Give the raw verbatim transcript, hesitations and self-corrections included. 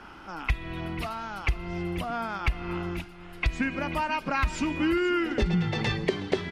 Se prepara pra subir.